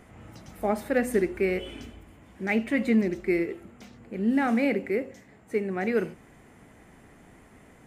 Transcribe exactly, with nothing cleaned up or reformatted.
Phosphorus இருக்குது, nitrogen இருக்குது, எல்லாமே இருக்குது. ஸோ இந்த மாதிரி ஒரு